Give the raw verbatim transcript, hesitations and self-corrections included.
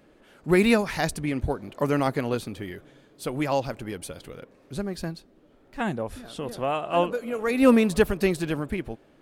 Radio has to be important, or they're not going to listen to you. So we all have to be obsessed with it. Does that make sense? Kind of, yeah, sort yeah. of. I'll, but, you know, radio means different things to different people.